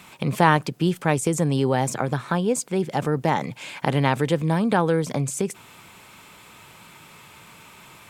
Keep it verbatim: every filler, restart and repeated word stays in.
In fact, beef prices in the U S are the highest they've ever been, at an average of nine dollars and six cents